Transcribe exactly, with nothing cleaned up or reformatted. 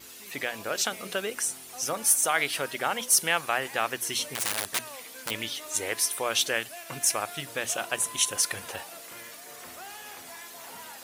Figur in Deutschland unterwegs. Sonst sage ich heute gar nichts mehr, weil David sich in seiner nämlich selbst vorstellt, und zwar viel besser, als ich das könnte.